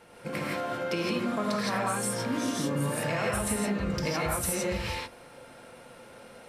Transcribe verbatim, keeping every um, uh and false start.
Den Podcast nur für Ärztinnen und Ärzte